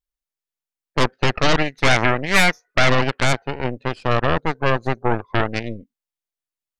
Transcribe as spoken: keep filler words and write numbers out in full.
ابتکاری جهانی است برای قطع انتشارات گاز گلخانهای